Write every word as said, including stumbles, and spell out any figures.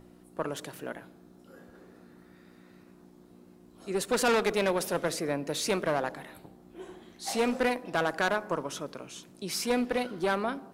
por los que aflora. Y después algo que tiene vuestro presidente, siempre da la cara. Siempre da la cara por vosotros y siempre llama